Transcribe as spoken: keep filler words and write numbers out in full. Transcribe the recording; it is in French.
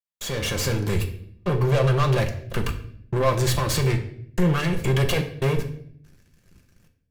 C H S L D. Le gouvernement de la peut vouloir dispenser des humains et de qualité